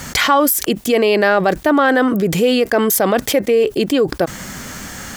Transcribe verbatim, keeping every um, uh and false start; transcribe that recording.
House इत्यनेन वर्तमानं विधेयकं समर्थ्यते इति उक्तम्।